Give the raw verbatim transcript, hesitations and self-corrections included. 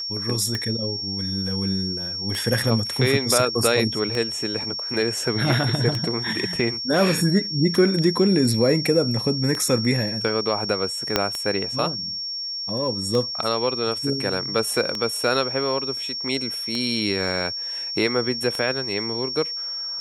والرز كده وال... وال... والفراخ طب لما تكون في فين بقى التصفية الدايت الصلصة. والهيلث اللي احنا كنا لسه بنجيب في سيرته من دقيقتين؟ لا بس دي دي كل دي كل اسبوعين كده بناخد بنكسر بيها يعني. تاخد واحدة بس كده على السريع، اه. صح؟ اه بالظبط. انا برضو نفس الكلام، بس بس انا بحب برضو في شيت ميل في آه، يا اما بيتزا فعلا يا اما برجر.